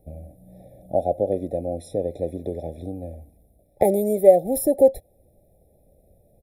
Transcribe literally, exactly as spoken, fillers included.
euh, en rapport évidemment aussi avec la ville de Gravelines. Un univers où se côtoient